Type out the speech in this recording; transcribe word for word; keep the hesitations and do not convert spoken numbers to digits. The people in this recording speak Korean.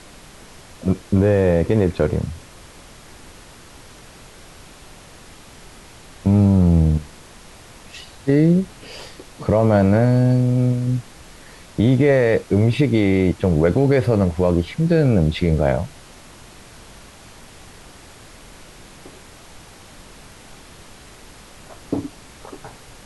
음, 네, 깻잎 절임. 음, 혹시, 그러면은, 이게 음식이 좀 외국에서는 구하기 힘든 음식인가요?